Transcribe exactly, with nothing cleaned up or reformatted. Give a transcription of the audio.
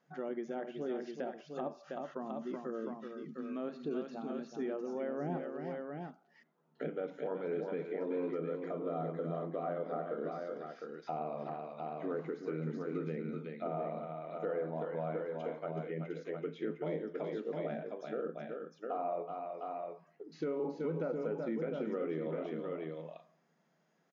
drug is actually a step up, up from the herb. Most of the time, it's the other way around. And metformin is making a little bit of a comeback among biohackers um, who are interested in living uh, a very long life, which I find to be interesting. But to your point, it comes from plants, herbs. So with that said, so you mentioned rhodiola.